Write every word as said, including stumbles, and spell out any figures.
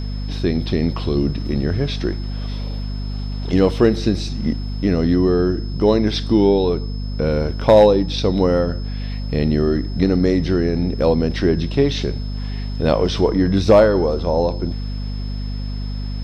thing to include in your history. You know, for instance, you, you know, you were going to school, uh, college somewhere, and you were going to major in elementary education, and that was what your desire was all up in